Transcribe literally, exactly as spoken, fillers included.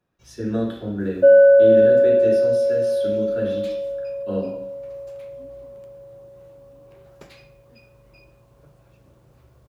Ses mains tremblaient, et il répétait sans cesse ce mot tragique, « homme ».